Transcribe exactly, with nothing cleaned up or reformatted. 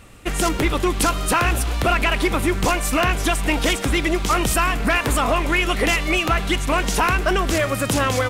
Some people through tough times, but I gotta keep a few punchlines just in case, cause even you unsigned rappers are hungry looking at me like it's lunchtime. I know there was a time where